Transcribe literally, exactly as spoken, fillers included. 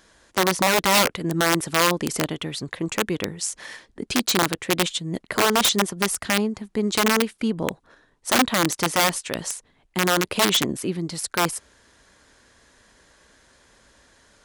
There was no doubt in the minds of all these editors and contributors the teaching of a tradition that coalitions of this kind have been generally feeble, sometimes disastrous, and on occasions even disgraceful.